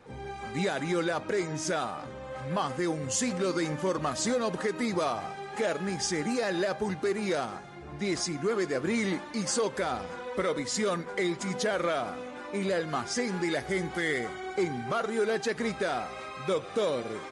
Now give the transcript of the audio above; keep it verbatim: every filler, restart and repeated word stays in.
Diario La Prensa. Más de un siglo de información objetiva. Carnicería La Pulpería. diecinueve de abril y Soca. Provisión El Chicharra. El almacén de la gente en Barrio La Chacrita. Doctor